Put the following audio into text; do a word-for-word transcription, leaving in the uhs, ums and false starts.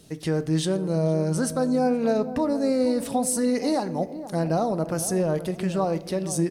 Avec des jeunes euh, espagnols, polonais, français et allemands. Là, on a passé euh, quelques jours avec elles et